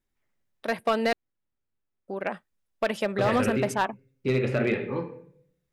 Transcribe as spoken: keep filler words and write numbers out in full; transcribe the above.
responder lo que ocurra. Por ejemplo, O sea, vamos a pero ti- empezar. tiene que estar bien, ¿no?